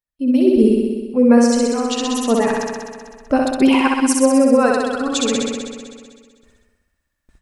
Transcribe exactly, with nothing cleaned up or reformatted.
Maybe we must take our chance for that, but we have his royal word to the contrary.